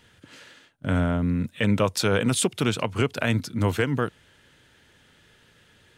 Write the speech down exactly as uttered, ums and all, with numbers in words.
Um, en, dat, uh, en dat stopte dus abrupt eind november.